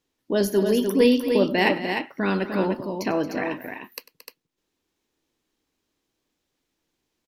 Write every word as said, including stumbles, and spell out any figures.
was the was Weekly, the Weekly Quebec, Quebec Chronicle, Chronicle Telegraph. Telegraph.